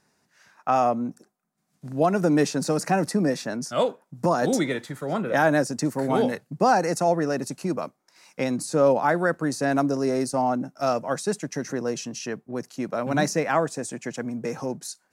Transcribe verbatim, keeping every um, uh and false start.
Um, one of the missions, so it's kind of two missions. Oh, but Ooh, we get a two for one today. Yeah, and it's a two for cool. one, but it's all related to Cuba. And so I represent, I'm the liaison of our sister church relationship with Cuba. And when mm-hmm. I say our sister church, I mean Bay Hope's